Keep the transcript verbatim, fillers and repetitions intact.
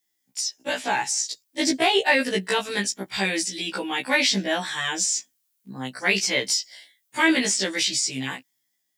But first, the debate over the government's proposed legal migration bill has migrated. Prime Minister Rishi Sunak